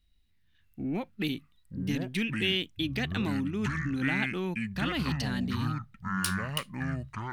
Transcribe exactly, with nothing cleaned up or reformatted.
woɓɓe nder julɓe e gaɗa mawlud nulaaɗo kala hitaande